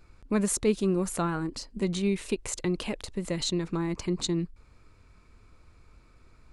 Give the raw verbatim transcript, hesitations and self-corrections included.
Whether speaking or silent, the Jew fixed and kept possession of my attention.